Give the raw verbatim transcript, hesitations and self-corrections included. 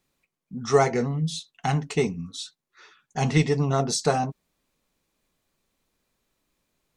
dragons and kings, and he didn't understand